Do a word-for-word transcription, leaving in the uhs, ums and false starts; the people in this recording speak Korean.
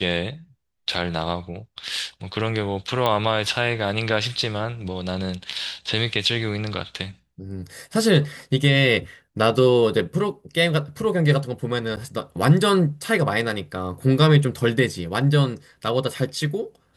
게 잘 나가고 뭐 그런 게 뭐 프로 아마의 차이가 아닌가 싶지만 뭐 나는 재밌게 즐기고 있는 것 같아. 음, 사실 이게 나도 이제 프로 게임 같 프로 경기 같은 거 보면은 사실 나- 완전 차이가 많이 나니까 공감이 좀 덜 되지. 완전 나보다 잘 치고